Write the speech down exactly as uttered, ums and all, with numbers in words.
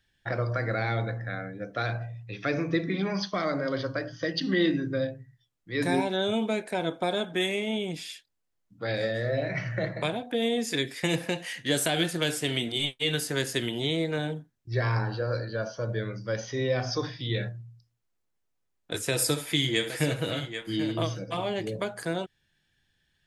A Carol tá grávida, cara. Já tá. Faz um tempo que a gente não se fala, né? Ela já tá de sete meses, né? Meu Deus. Caramba, cara, parabéns. É. Parabéns. Já sabe se vai ser menino, se vai ser menina. Já, já, já sabemos. Vai ser a Sofia. Vai ser a Sofia. Isso, a Olha que Sofia. bacana.